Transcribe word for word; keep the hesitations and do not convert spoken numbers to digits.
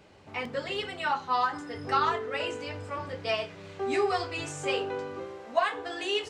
and believe in your heart that God raised him from the dead, you will be saved. One believes